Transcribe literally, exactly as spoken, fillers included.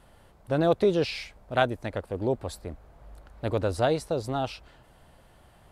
Da ne otiđeš raditi nekakve gluposti, nego da zaista znaš